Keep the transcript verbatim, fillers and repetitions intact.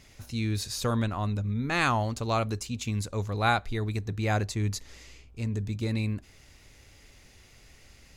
Matthew's Sermon on the Mount. A lot of the teachings overlap here. We get the Beatitudes in the beginning.